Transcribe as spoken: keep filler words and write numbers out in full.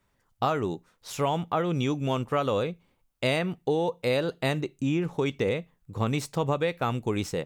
আৰু শ্ৰম আৰু নিয়োগ মন্ত্ৰালয় এম অ’ এল এণ্ড ইৰ সৈতে ঘনিষ্ঠভাৱে কাম কৰিছে।